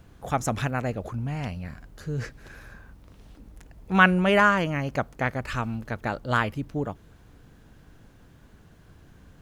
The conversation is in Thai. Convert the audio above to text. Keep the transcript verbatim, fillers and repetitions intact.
ความสัมพันธ์อะไรกับคุณแม่อย่างเงี้ยคือมันไม่ได้ไงกับการกระทำกับการไลน์ที่พูดออก